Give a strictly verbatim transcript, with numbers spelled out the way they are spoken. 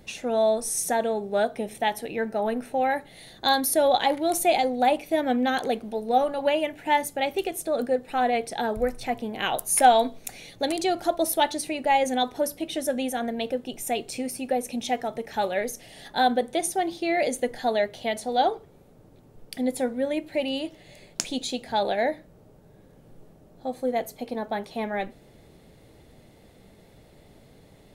natural, subtle look if that's what you're going for. Um, so I will say I like them. I'm not like blown away impressed, but I think it's still a good product uh, worth checking out. So let me do a couple swatches for you guys, and I'll post pictures of these on the Makeup Geek site too, so you guys can check out the colors. Um, but this one here is the color Cantaloupe, and it's a really pretty peachy color. Hopefully that's picking up on camera.